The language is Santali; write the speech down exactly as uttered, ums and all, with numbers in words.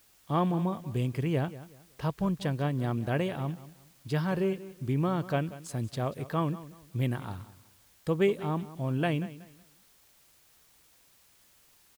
ᱟᱢ ᱟᱢᱟᱜ ᱵᱮᱝᱠ ᱨᱮᱭᱟᱜ ᱛᱷᱟᱯᱚᱱ ᱪᱟᱸᱜᱟ ᱧᱟᱢ ᱫᱟᱲᱮᱭᱟᱜᱼᱟᱢ ᱡᱟᱦᱟᱸ ᱨᱮ ᱵᱤᱢᱟ ᱟᱠᱟᱱ ᱥᱟᱧᱪᱟᱣ ᱮᱠᱟᱩᱱᱴ ᱢᱮᱱᱟᱜᱼᱟ, ᱛᱚᱵᱮ ᱟᱢ ᱚᱱᱞᱟᱭᱤᱱ